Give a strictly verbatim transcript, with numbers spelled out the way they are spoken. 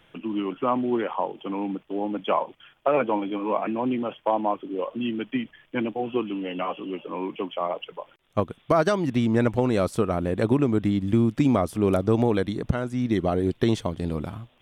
လူတွေကိုလွှမ်းမိုးတဲ့ဟာကိုကျွန်တော်တို့မတော်မကြောက်အဲ့ဒါကြောင့်လည်းကျွန်တော်တို့က anonymous farmer ဆိုပြီးတော့အမည်မသိမျက်နှာဖုံးစွပ်လူငယ်လားဆိုပြီးကျွန်တော်တို့လှုပ်ရှားတာဖြစ်ပါတယ်ဟုတ်ကဲ့ဘာကြောင့်ဒီမျက်နှာဖုံးတွေအောင်စွပ်တာလဲအခုလိုမျိုးဒီလူသိမှဆိုလို့လားသို့မဟုတ်လည်းဒီအဖမ်းဆီးတွေဘာတွေတင်းရှောင်ခြင်းလို့လား